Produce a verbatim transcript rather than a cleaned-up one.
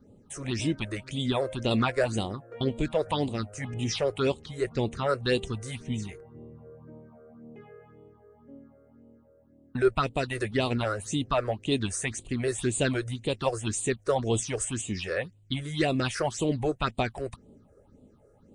Sous les jupes des clientes d'un magasin, on peut entendre un tube du chanteur qui est en train d'être diffusé. Le papa d'Edgar n'a ainsi pas manqué de s'exprimer ce samedi quatorze septembre sur ce sujet. Il y a ma chanson Beau Papa contre